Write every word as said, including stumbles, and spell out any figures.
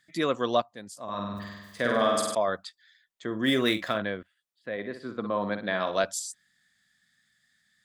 deal of reluctance on Tehran's part to really kind of say, this is the moment now, let's